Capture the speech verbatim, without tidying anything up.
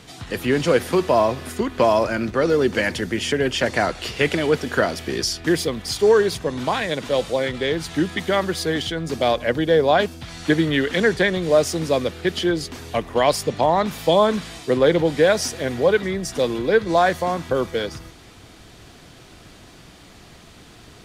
If you enjoy football, football, and brotherly banter, be sure to check out Kicking It with the Crosbys. Here's some stories from my N F L playing days, goofy conversations about everyday life, giving you entertaining lessons on the pitches across the pond, fun, relatable guests, and what it means to live life on purpose.